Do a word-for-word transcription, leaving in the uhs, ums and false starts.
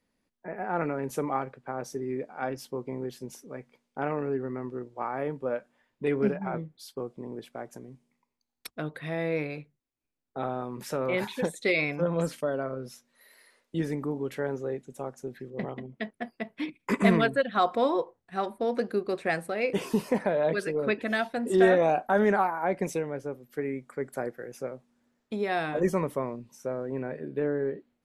I, I don't know, in some odd capacity, I spoke English since, like, I don't really remember why, but they would mm-hmm. have spoken English back to me. Okay. Um, so interesting. For the most part, I was using Google Translate to talk to the people around me. And was it helpful? Helpful, the Google Translate? Yeah, was it was. quick enough and stuff? Yeah, I mean, I, I consider myself a pretty quick typer, so yeah, at least on the phone. So, you know, there